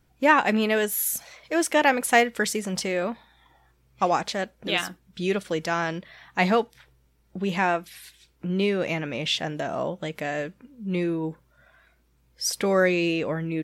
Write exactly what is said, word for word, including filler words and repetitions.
Yeah, I mean, it was it was good. I'm excited for season two. I'll watch it. It yeah. was beautifully done. I hope we have new animation, though, like a new story or new